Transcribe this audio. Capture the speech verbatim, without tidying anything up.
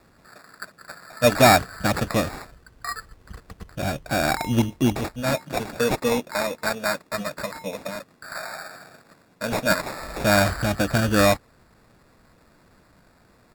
Oh God, not so close. Uh, uh, we, we just not the first date. I, I'm not, I'm not comfortable with that. I'm just not. Uh, not that kind of girl.